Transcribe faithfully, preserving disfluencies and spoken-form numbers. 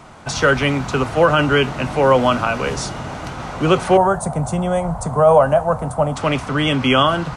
charging to the four hundred and four oh one highways. We look forward to continuing to grow our network in twenty twenty-three and beyond.